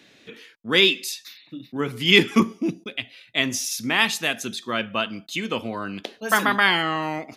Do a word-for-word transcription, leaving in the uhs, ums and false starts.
Rate, review, and smash that subscribe button. Cue the horn. Listen,